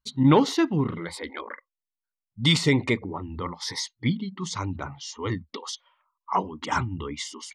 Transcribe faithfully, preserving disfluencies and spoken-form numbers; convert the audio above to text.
No se burle, señor. Dicen que cuando los espíritus andan sueltos, aullando y suspirando,